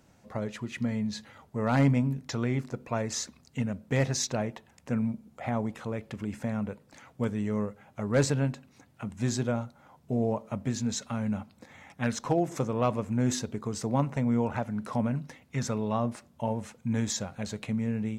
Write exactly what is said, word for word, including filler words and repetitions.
approach, which means we're aiming to leave the place in a better state than how we collectively found it, whether you're a resident, a visitor, or a business owner. And it's called For the Love of Noosa because the one thing we all have in common is a love of Noosa as a community